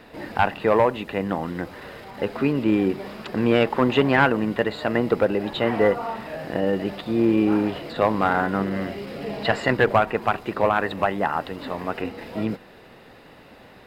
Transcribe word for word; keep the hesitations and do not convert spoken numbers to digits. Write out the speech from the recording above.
archeologiche e non, e quindi mi è congeniale un interessamento per le vicende eh, di chi insomma non c'ha sempre qualche particolare sbagliato, insomma, che gli